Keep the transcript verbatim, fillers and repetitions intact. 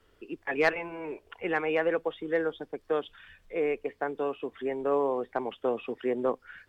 y paliar en, en la medida de lo posible los efectos eh, que están todos sufriendo, estamos todos sufriendo